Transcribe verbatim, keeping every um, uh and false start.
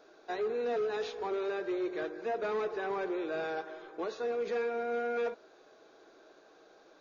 إلا الأشقى الذي كذب وتولى وسيجنب